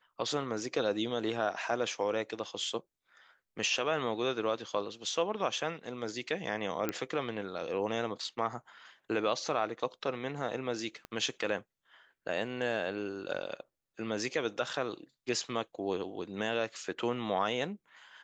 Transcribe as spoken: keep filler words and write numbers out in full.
اصلا المزيكا القديمه ليها حاله شعوريه كده خاصه، مش شبه الموجوده دلوقتي خالص. بس هو برضو عشان المزيكا، يعني هو الفكره من الاغنيه لما بتسمعها اللي بيأثر عليك اكتر منها المزيكا مش الكلام. لان ال- المزيكا بتدخل جسمك و- ودماغك في تون معين،